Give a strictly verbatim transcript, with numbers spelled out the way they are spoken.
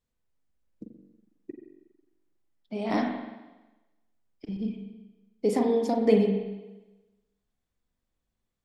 Thế à? Thế, thế xong xong tình